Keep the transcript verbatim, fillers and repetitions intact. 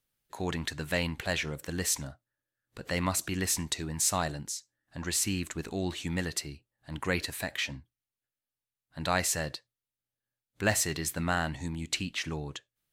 according to the vain pleasure of the listener, but they must be listened to in silence and received with all humility and great affection. And I said, Blessed is the man whom you teach, Lord,